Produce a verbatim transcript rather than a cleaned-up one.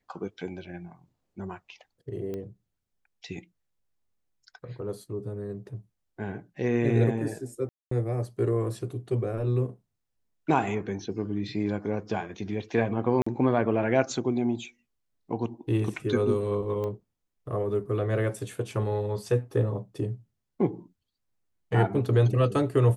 ecco, per prendere una, una macchina. Sì, Sì. quello assolutamente. Eh, Vedremo e... quest'estate come va, spero sia tutto bello. No, io penso proprio di sì, la Croazia, ti divertirai, ma com- come vai con la ragazza o con gli amici? O con, Sì, con sì, tutte e due? vado, no, vado con la mia ragazza, ci facciamo sette notti. Uh, E ah, appunto abbiamo abbastanza. trovato anche un